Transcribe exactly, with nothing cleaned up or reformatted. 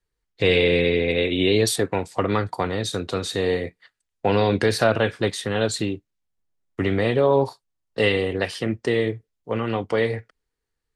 eh, y ellos se conforman con eso. Entonces uno empieza a reflexionar así. Primero, eh, la gente, uno no puede